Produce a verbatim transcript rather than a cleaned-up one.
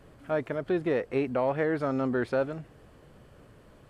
Hi, can I please get eight doll hairs on number seven?